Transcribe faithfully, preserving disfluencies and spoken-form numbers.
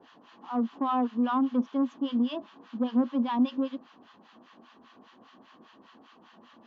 और for long distance के लिए जगह पे जाने के लिए